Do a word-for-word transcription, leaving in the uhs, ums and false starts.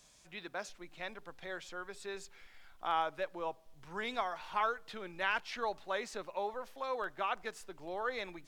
do the best we can to prepare services uh, that will bring our heart to a natural place of overflow where God gets the glory and we